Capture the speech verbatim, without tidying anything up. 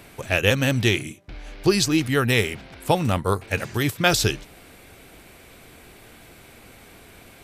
at M M D. Please leave your name, phone number, and a brief message.